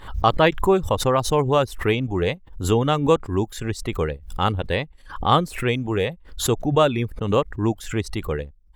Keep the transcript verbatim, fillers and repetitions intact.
আটাইতকৈ সচৰাচৰ হোৱা ষ্ট্ৰেইনবোৰে যৌনাংগত ৰোগ সৃষ্টি কৰে, আনহাতে আন ষ্ট্ৰেইনবোৰে চকু বা লিম্ফ নোডত ৰোগ সৃষ্টি কৰে।